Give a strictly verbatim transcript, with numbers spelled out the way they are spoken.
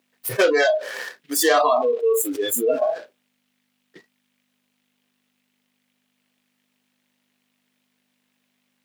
对不对？不需要花那么多时间，是吧？